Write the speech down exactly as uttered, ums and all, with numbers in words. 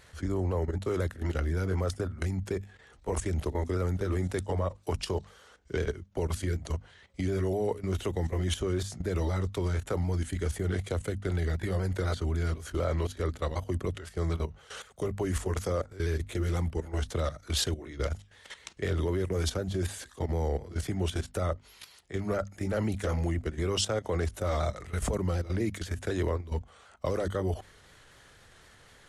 ha sido un aumento de la criminalidad de más del veinte por ciento, concretamente el veinte coma ocho por ciento. Y desde luego nuestro compromiso es derogar todas estas modificaciones que afecten negativamente a la seguridad de los ciudadanos y al trabajo y protección de los cuerpos y fuerzas eh, que velan por nuestra seguridad. El gobierno de Sánchez, como decimos, está en una dinámica muy peligrosa con esta reforma de la ley que se está llevando ahora a cabo